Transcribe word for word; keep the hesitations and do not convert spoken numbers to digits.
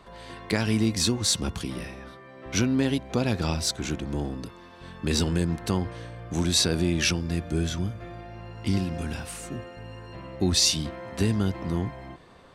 car il exauce ma prière. Je ne mérite pas la grâce que je demande, mais en même temps, vous le savez, j'en ai besoin. Il me la faut. Aussi, dès maintenant,